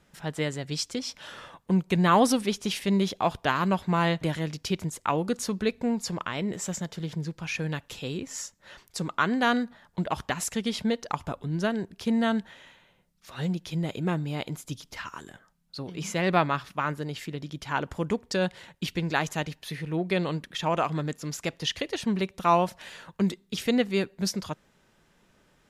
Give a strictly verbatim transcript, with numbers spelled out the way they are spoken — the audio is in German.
Fall sehr, sehr wichtig. Und genauso wichtig finde ich auch da nochmal der Realität ins Auge zu blicken. Zum einen ist das natürlich ein super schöner Case. Zum anderen, und auch das kriege ich mit, auch bei unseren Kindern, wollen die Kinder immer mehr ins Digitale. So, mhm. ich selber mache wahnsinnig viele digitale Produkte. Ich bin gleichzeitig Psychologin und schaue da auch mal mit so einem skeptisch-kritischen Blick drauf. Und ich finde, wir müssen trotzdem